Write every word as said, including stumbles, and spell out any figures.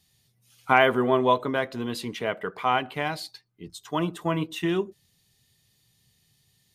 Hi, everyone. Welcome back to the Missing Chapter podcast. It's twenty twenty-two.